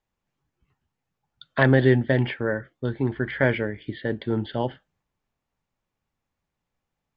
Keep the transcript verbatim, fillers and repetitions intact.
"I'm an adventurer, looking for treasure," he said to himself.